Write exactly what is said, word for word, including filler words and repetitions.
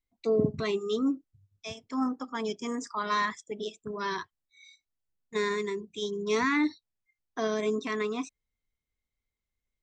to planning, yaitu untuk lanjutin sekolah studi S dua. Nah, nantinya e, rencananya